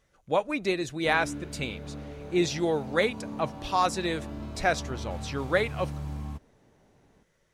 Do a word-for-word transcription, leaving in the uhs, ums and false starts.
What we did is we asked the teams, is your rate of positive test results, your rate of